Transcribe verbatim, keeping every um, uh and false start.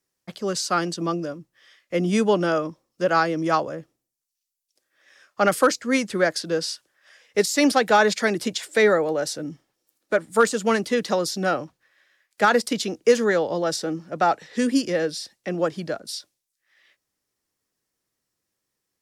miraculous signs among them, and you will know that I am Yahweh. On a first read through Exodus, it seems like God is trying to teach Pharaoh a lesson, but verses one and two tell us no. God is teaching Israel a lesson about who he is and what he does.